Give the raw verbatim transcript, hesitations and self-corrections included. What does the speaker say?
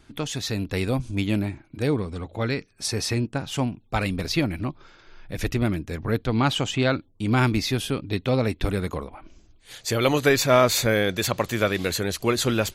ciento sesenta y dos millones de euros, de los cuales sesenta son para inversiones, ¿no? Efectivamente, el proyecto más social y más ambicioso de toda la historia de Córdoba. Si hablamos de esas eh, de esa partida de inversiones, ¿cuáles son las